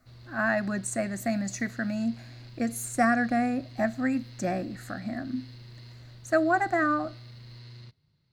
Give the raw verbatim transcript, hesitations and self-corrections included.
I would say the same is true for me. It's Saturday every day for him. So what about